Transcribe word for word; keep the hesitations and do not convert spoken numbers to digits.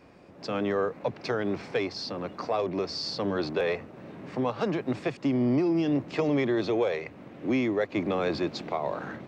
It's on your upturned face on a cloudless summer's day. From one hundred fifty million kilometers away, we recognize its power.